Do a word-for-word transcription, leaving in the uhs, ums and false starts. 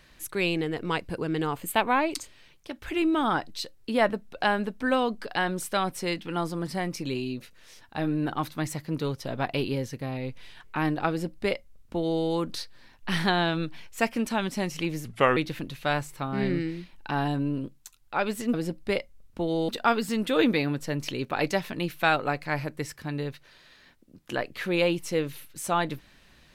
screen and that might put women off. Is that right? Yeah, pretty much. Yeah, the um, the blog um, started when I was on maternity leave um, after my second daughter about eight years ago, and I was a bit bored. Um, second time maternity leave is very different to first time. Mm. Um, I was in, I was a bit bored. I was enjoying being on maternity leave, but I definitely felt like I had this kind of like creative side of